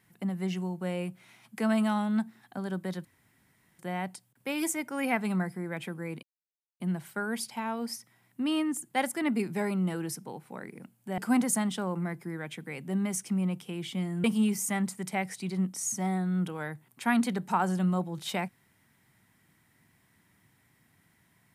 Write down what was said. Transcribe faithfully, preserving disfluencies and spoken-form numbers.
in a visual way going on, a little bit of that. Basically, having a Mercury retrograde in the first house means that it's going to be very noticeable for you. The quintessential Mercury retrograde, the miscommunication, thinking you sent the text you didn't send, or trying to deposit a mobile check